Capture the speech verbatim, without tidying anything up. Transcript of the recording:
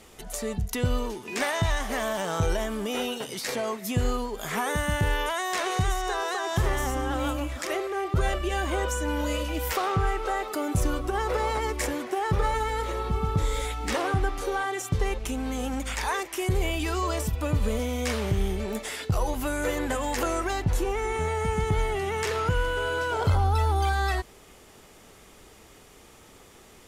To do now, let me show you how. Start by kissing me, then I grab your hips and we fall right back onto the bed, to the bed. Now the plot is thickening, I can hear you whispering over and over again. Oh, I